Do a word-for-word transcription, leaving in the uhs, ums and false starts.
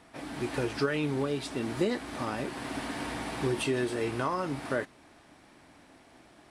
because drain, waste, and vent pipe, which is a non-pressure